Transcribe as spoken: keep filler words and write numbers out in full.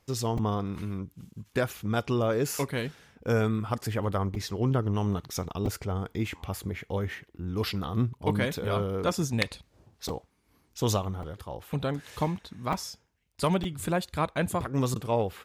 Saison mal ein Death Metaler ist. Okay. Ähm, hat sich aber da ein bisschen runtergenommen und hat gesagt, alles klar, ich passe mich euch Luschen an. Und, okay, ja, äh, das ist nett. So, so Sachen hat er drauf. Und dann kommt was? Sollen wir die vielleicht gerade einfach... Packen wir sie drauf.